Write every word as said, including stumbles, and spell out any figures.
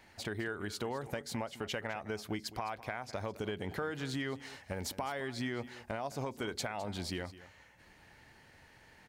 Here at Restore. Thanks so much for checking out this week's podcast. I hope that it encourages you and inspires you, and I also hope that it challenges you.